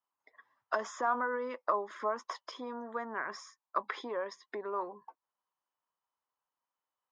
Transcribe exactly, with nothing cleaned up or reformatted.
A summary of first team winners appears below.